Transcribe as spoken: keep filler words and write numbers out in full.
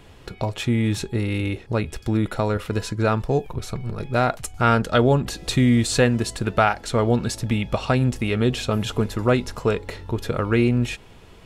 I'll choose a light blue color for this example, go something like that. And I want to send this to the back, so I want this to be behind the image. So I'm just going to right click, go to arrange,